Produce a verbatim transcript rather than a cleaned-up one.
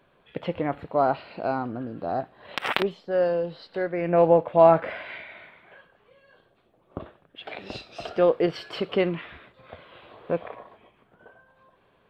by taking off the glass. Um, I need that. Here's the Sturvey and Noble clock. Still is ticking. Look.